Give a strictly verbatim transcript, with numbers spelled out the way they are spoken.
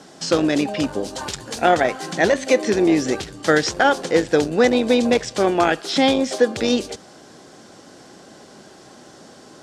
So many people. All right, now let's get to the music. First up is the Winnie remix from our Change the Beat